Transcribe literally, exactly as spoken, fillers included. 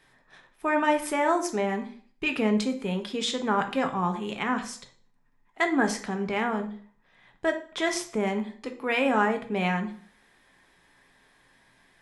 For my salesman began to think he should not get all he asked, and must come down. But just then the gray-eyed man